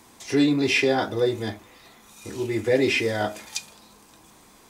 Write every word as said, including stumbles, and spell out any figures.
Extremely sharp, believe me. It will be very sharp.